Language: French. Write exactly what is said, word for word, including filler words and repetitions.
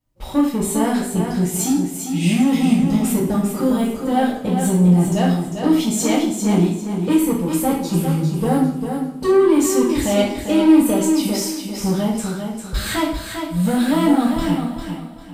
Professeur est aussi jury, donc c'est un correcteur examinateur officiel, et c'est pour ça qu'il vous donne tous les secrets et les astuces pour être prêt, vraiment prêt.